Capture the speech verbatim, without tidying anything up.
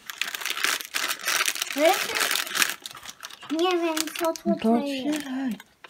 Nie wiem, co to jest.